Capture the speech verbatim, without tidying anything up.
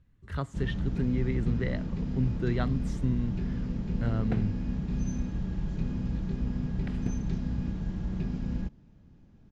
krass zerstritten gewesen wäre und die ganzen ähm,